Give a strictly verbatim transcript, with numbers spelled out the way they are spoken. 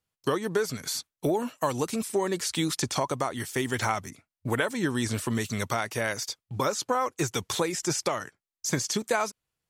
grow your business, or are looking for an excuse to talk about your favorite hobby. Whatever your reason for making a podcast, Buzzsprout is the place to start. Since two thousand